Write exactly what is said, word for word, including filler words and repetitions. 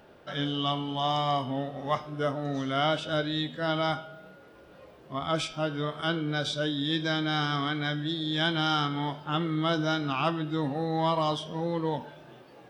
إلا الله وحده لا شريك له، وأشهد أن سيدنا ونبينا محمدًا عبده ورسوله